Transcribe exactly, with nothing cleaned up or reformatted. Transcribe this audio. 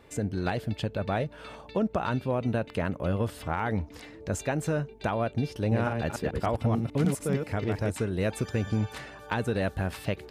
sind live im Chat dabei und beantworten dort gern eure Fragen. Das Ganze dauert nicht länger, als wir brauchen, unsere Kaffeetasse leer zu trinken. Also der perfekte